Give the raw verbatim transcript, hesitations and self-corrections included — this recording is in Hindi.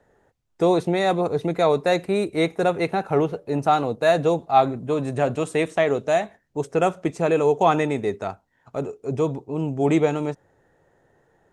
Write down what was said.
तो इसमें अब इसमें क्या होता है कि एक तरफ एक ना खड़ूस इंसान होता है जो आग जो जो, जो सेफ साइड होता है, उस तरफ पीछे वाले लोगों को आने नहीं देता। और जो उन बूढ़ी बहनों में